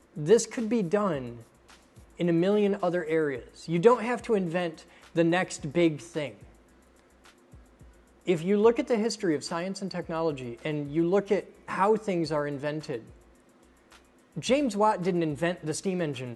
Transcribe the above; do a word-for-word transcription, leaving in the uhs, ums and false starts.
This could be done in a million other areas. You don't have to invent the next big thing. If you look at the history of science and technology and you look at how things are invented, James Watt didn't invent the steam engine